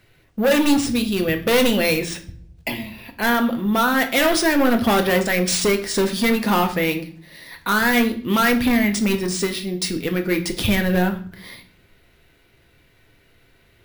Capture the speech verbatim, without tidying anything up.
what it means to be human. But anyways, um, my, and also I want to apologize, I am sick, so if you hear me coughing, I, my parents made the decision to immigrate to Canada